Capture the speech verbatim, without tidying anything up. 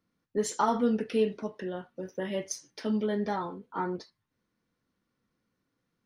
This album became popular with the hits "Tumblin' Down" and